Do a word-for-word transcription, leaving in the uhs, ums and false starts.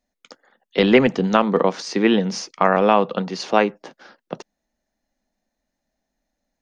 A limited number of civilians are allowed on this flight, but